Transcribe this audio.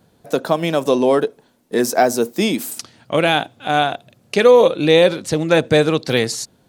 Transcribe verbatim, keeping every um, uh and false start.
The coming of the Lord is as a thief. Ahora, uh, quiero leer segunda de Pedro tres.